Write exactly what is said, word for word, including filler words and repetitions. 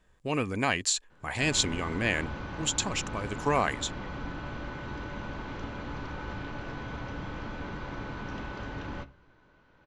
One of the knights, a handsome young man, was touched by the cries.